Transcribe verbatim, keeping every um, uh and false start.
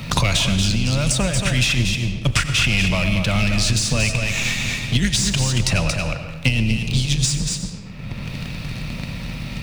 questions. You know, that's what I appreciate appreciate about you, Donnie. It's just like you're a storyteller, and you just